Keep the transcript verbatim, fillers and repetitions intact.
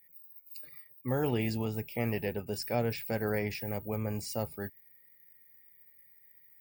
Mirrlees was a candidate of the Scottish Federation of Women's Suffrage.